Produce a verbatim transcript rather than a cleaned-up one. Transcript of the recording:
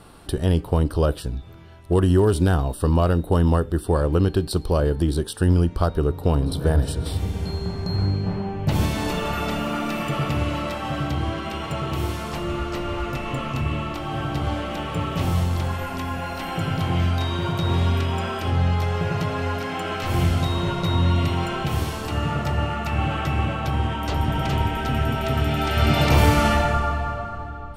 to any coin collection. Order yours now from Modern Coin Mart before our limited supply of these extremely popular coins vanishes.